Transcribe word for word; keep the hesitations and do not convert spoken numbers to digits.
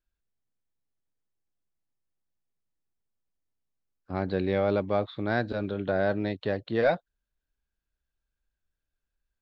हाँ, जलियांवाला बाग सुना है। जनरल डायर ने क्या किया?